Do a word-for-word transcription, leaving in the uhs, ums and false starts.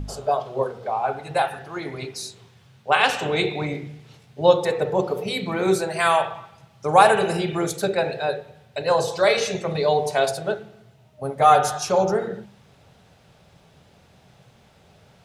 about the Word of God. We did that for three weeks. Last week, we looked at the book of Hebrews and how the writer to the Hebrews took an, a, an illustration from the Old Testament when God's children